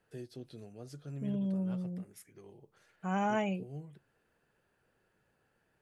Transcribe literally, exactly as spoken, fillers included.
成長というのを間近にう見ることはなかったんん。ですけど、もうはい。これ、